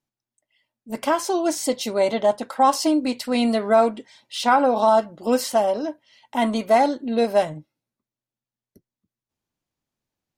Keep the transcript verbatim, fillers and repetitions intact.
The castle was situated at the crossing between the road Charleroi-Bruxelles and Nivelles-Leuven.